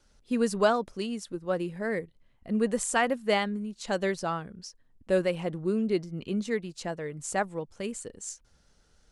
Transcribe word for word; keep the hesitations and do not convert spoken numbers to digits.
He was well pleased with what he heard, and with the sight of them in each other's arms, though they had wounded and injured each other in several places.